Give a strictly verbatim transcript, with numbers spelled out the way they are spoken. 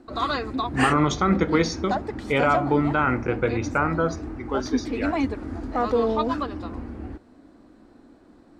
Ma nonostante questo era abbondante per gli standard di qualsiasi viaggio. 나도